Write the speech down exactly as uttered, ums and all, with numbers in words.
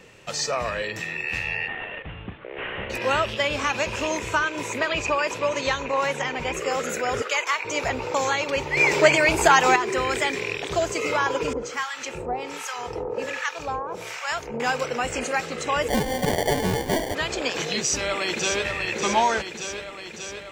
Sorry. Well, there you have it. Cool, fun, smelly toys for all the young boys and I guess girls as well to get active and play with, whether you're inside or outdoors. And, of course, if you are looking to challenge your friends or even have a laugh, well, you know what the most interactive toys are. Don't you, Nick? You certainly do. For more...